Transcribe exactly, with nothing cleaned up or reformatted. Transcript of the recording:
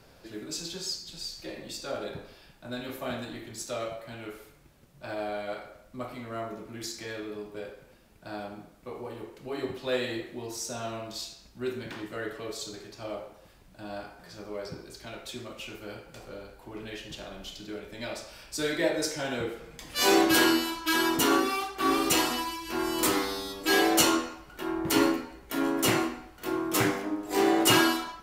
But this is just, just getting you started, and then you'll find that you can start kind of uh, mucking around with the blues scale a little bit, um, but what you'll, what you'll play will sound rhythmically very close to the guitar, because uh, otherwise it's kind of too much of a, of a coordination challenge to do anything else. So you get this kind of